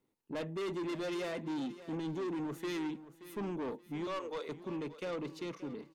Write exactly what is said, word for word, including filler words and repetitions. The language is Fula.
laddeji Liberia ɗi ina jooɗi no feewi fungo yongo e kulle kewɗe certuɗe